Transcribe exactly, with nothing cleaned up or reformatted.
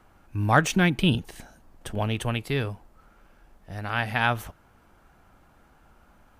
March nineteenth, twenty twenty-two. And I have